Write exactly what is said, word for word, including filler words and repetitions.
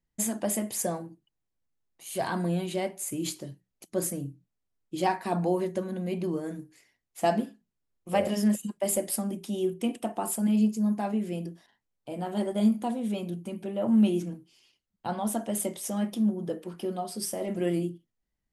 essa percepção. Já, amanhã já é sexta. Tipo assim, já acabou, já estamos no meio do ano, sabe? Vai É. trazendo essa percepção de que o tempo tá passando e a gente não tá vivendo. É, na verdade, a gente tá vivendo, o tempo ele é o mesmo. A nossa percepção é que muda, porque o nosso cérebro, ele